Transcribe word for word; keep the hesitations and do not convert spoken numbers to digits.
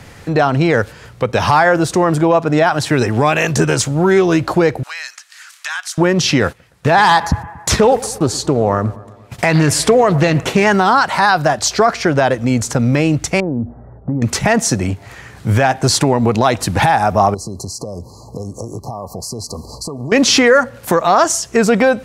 down here, but the higher the storms go up in the atmosphere, they run into this really quick wind. That's wind shear. That tilts the storm, and the storm then cannot have that structure that it needs to maintain the intensity that the storm would like to have, obviously, to stay a, a powerful system. So wind shear for us is a good